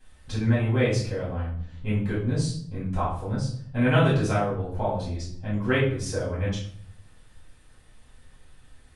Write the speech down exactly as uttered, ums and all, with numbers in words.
in many ways, Caroline, in goodness, in thoughtfulness, and in other desirable qualities, and greatly so in education.